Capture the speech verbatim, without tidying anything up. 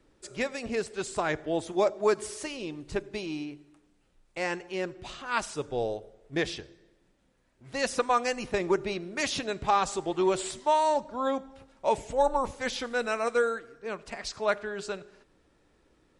giving his disciples what would seem to be an impossible mission. This, among anything, would be mission impossible to a small group of former fishermen and other, you know, tax collectors and